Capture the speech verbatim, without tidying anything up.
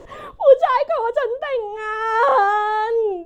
ผู้ชายขอฉันแต่งงาน